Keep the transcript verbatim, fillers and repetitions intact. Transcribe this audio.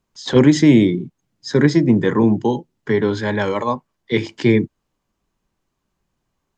Sorry si, sorry si te interrumpo, pero o sea, la verdad es que